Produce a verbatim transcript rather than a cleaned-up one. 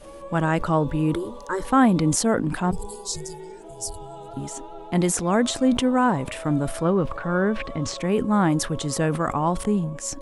What I call beauty, I find in certain combinations of these qualities, and is largely derived from the flow of curved and straight lines which is over all things.